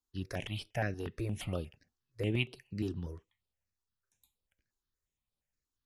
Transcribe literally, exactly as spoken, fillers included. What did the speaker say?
guitarrista de Pink Floyd, David Gilmour.